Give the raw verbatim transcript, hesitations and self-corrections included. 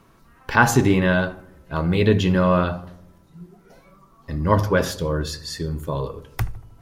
Pasadena, Alameda Genoa, and Northwest stores soon followed.